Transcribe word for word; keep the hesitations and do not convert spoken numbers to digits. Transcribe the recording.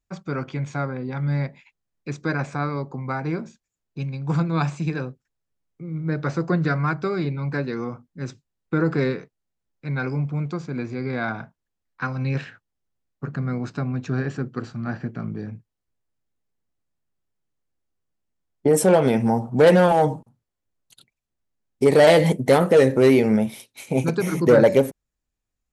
pero quién sabe, ya me he esperanzado con varios y ninguno ha sido. Me pasó con Yamato y nunca llegó. Espero que en algún punto se les llegue a, a unir, porque me gusta mucho ese personaje también. Pienso lo mismo. Bueno, Israel, tengo que despedirme. No te De verdad preocupes. que